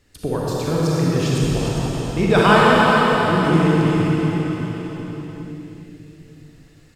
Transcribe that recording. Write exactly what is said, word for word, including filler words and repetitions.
Sports terms and conditions apply. Need to hire? You need it.